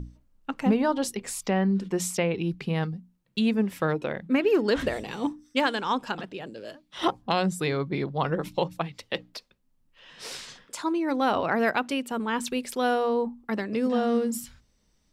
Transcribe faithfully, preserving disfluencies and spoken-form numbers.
Okay. Maybe I'll just extend the stay at E P M even further. Maybe you live there now. Yeah, then I'll come at the end of it. Honestly, it would be wonderful if I did. Tell me your low. Are there updates on last week's low? Are there new no. lows?